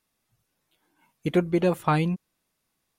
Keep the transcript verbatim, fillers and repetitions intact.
It would be the fine